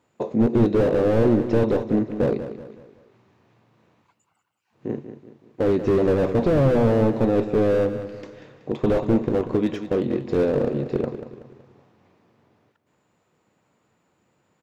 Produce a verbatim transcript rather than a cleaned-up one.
Inter Dortmund Paris. Il était, on avait affronté hein, quand on avait fait euh, contre Dortmund pendant le Covid, je crois, il était, euh, il était là.